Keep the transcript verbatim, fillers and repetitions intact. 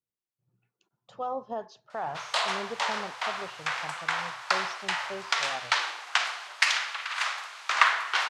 Twelve Heads Press, an independent publishing company, is based in Bayswater.